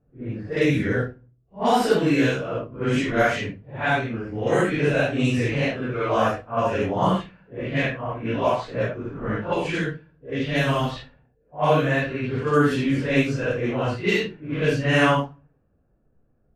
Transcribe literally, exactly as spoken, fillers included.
being Savior, possibly a, a Buddhist regression to having with Lord, because that means they can't live their life how they want, they can't be in lockstep with the current culture, they cannot automatically defer to do things that they once did, because now